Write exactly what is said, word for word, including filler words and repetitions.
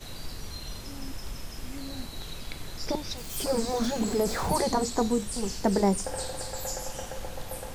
Слушай, мужик, блядь, хули там с тобой делать-то, блядь?